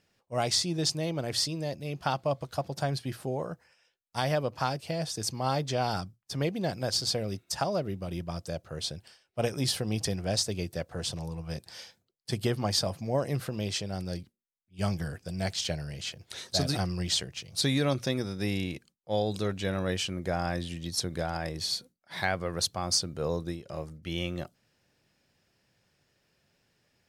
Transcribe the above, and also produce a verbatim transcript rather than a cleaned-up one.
or I see this name and I've seen that name pop up a couple times before. I have a podcast. It's my job to maybe not necessarily tell everybody about that person, but at least for me to investigate that person a little bit, to give myself more information on the younger, the next generation that so the, I'm researching. So you don't think that the older generation guys, jiu-jitsu guys, have a responsibility of being